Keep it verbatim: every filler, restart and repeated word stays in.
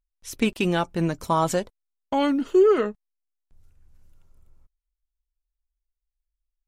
speaking up in the closet. I'm here.